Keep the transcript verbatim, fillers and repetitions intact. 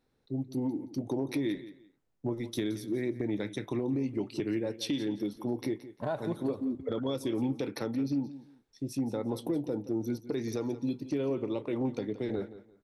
tú, tú, tú como que, como que quieres eh, venir aquí a Colombia y yo quiero ir a Chile, entonces como que Ah, están como justo. si fuéramos a hacer un intercambio sin, sin, sin darnos cuenta, entonces precisamente yo te quiero devolver la pregunta, qué pena.